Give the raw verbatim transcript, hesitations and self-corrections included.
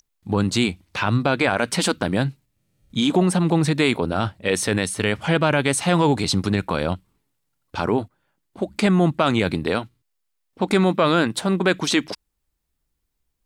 뭔지 단박에 알아채셨다면 이공삼공 세대이거나 에스엔에스를 활발하게 사용하고 계신 분일 거예요. 바로 포켓몬빵 이야기인데요. 포켓몬빵은 천구백구십구